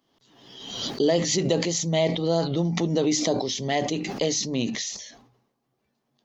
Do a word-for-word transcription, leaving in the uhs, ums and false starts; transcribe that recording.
L'èxit d'aquest mètode d'un punt de vista cosmètic és mixt.